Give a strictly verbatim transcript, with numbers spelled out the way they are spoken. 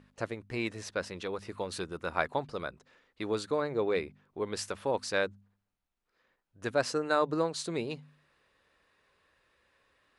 Having paid his passenger what he considered a high compliment, he was going away, where Mister Fogg said, "The vessel now belongs to me."